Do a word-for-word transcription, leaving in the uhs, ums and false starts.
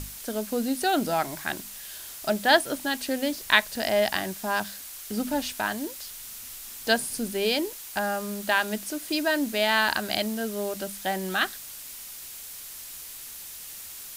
Position sorgen kann. Und das ist natürlich aktuell einfach super spannend, das zu sehen, ähm, da mitzufiebern, wer am Ende so das Rennen macht.